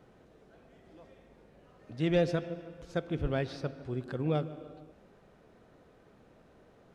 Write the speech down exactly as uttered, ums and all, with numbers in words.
जी मैं सब सबकी फरमाइश सब पूरी करूँगा।